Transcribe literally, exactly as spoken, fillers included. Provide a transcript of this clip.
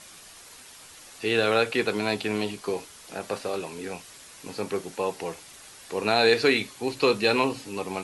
Sí, la verdad que también aquí en México ha pasado lo mismo. No se han preocupado por, por nada de eso y justo ya nos normalizamos